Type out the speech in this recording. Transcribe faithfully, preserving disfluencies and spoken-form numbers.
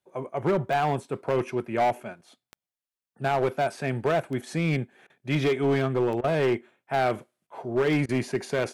a, a real balanced approach with the offense. Now, with that same breath, we've seen D J Uiagalelei have crazy success